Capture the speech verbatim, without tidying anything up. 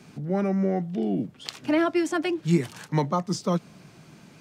One or more boobs. Can I help you with something? Yeah, I'm about to start